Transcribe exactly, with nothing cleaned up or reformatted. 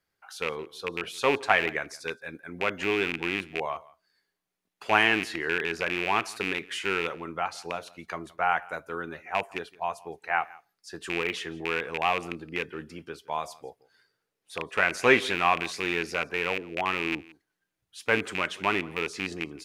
So so they're so tight against it. And, and what Julien Brisebois plans here is that he wants to make sure that when Vasilevsky comes back, that they're in the healthiest possible cap situation where it allows them to be at their deepest possible. So translation, obviously, is that they don't want to spend too much money before the season even